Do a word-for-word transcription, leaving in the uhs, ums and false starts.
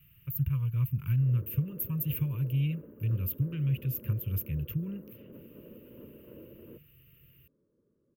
Du hast den Paragraphen hundertfünfundzwanzig V A G. Wenn du das googeln möchtest, kannst du das gerne tun.